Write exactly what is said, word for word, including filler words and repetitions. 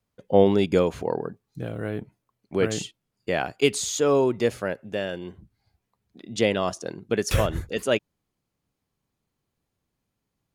only go forward. Yeah, right. Which, right. yeah, it's so different than Jane Austen, but it's fun. It's like